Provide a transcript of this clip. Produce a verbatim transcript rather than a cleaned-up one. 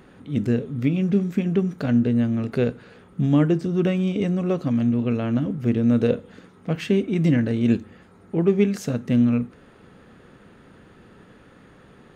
ഇത് വീണ്ടും വീണ്ടും കണ്ട് ഞങ്ങൾക്ക് മടുത്തു തുടങ്ങി എന്നുള്ള കമൻറ്റുകളാണ് വരുന്നത്. പക്ഷേ ഇതിനിടയിൽ ഒടുവിൽ സത്യങ്ങൾ